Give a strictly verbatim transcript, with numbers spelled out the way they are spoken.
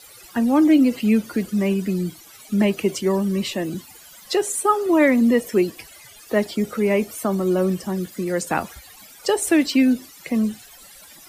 I'm wondering if you could maybe make it your mission, just somewhere in this week, that you create some alone time for yourself, just so that you can